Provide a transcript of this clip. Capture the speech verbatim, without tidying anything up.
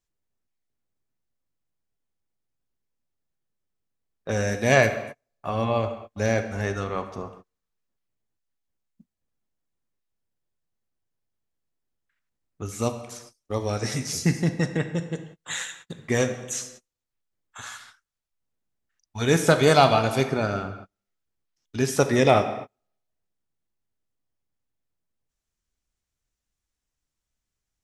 آه لاعب. اه لاعب نهائي دوري ابطال. بالظبط، برافو عليك. جامد. ولسه بيلعب على فكرة. لسه بيلعب.